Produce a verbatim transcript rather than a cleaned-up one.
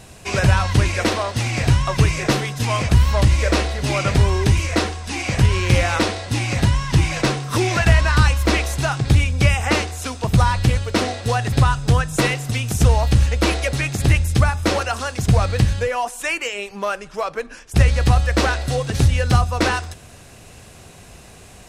Let out with the funk, uh, with the street funk, funk that make you wanna move. Yeah. Cooler than the ice, mixed up in your head. Superfly can't produce what his pop once said. Speak soft and keep your big sticks strapped for the honey scrubbing. They all say they ain't money grubbing. Stay above the crap for the sheer love of rap.